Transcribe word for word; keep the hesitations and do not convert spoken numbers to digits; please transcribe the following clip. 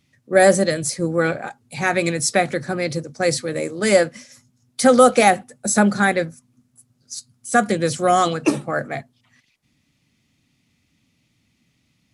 residents who were having an inspector come into the place where they live to look at some kind of something that's wrong with the apartment.